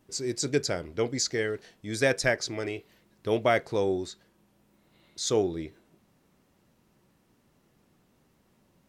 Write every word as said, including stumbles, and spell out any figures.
It's, it's a good time. Don't be scared. Use that tax money. Don't buy clothes solely.